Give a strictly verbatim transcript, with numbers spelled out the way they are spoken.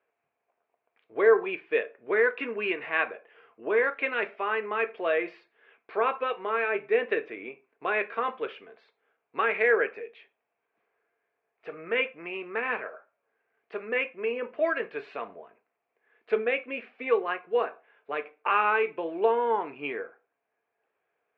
Where we fit. Where can we inhabit? Where can I find my place, prop up my identity, my accomplishments, my heritage, to make me matter, to make me important to someone, to make me feel like what? Like I belong here.